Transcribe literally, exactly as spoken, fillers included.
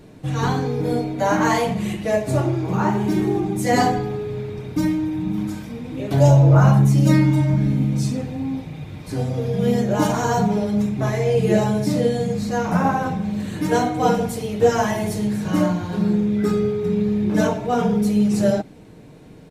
ทางเมื่อตายก็ทนไว้เจ็บอย่างกับรักที่ฉันถึงเวลาหมดไปอย่างช้าช้านับวันที่ได้จะขาดนับวันที่เธอ